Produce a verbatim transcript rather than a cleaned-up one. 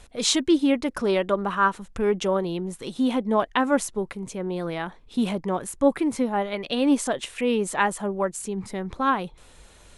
It should be here declared on behalf of poor John Ames that he had not ever spoken to Amelia. He had not spoken to her in any such phrase as her words seemed to imply.